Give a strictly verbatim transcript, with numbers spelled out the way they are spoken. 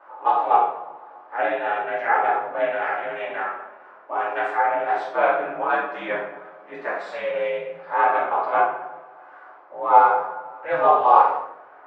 مطلب علينا أن نجعله بين أعيننا وأن نفعل الأسباب المؤدية لتحصيل هذا المطلب ورضا الله